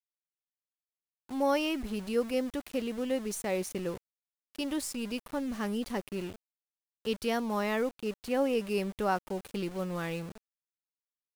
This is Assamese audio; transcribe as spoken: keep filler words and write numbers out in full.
মই এই ভিডিঅ' গে'মটো খেলিবলৈ বিচাৰিছিলোঁ কিন্তু চিডিখন ভাঙি থাকিল। এতিয়া মই আৰু কেতিয়াও এই গে'মটো আকৌ খেলিব নোৱাৰিম।